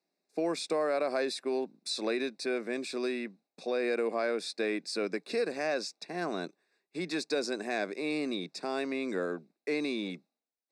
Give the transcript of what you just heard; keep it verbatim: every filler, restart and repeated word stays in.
four-star out of high school, slated to eventually play at Ohio State. So the kid has talent. He just doesn't have any timing or any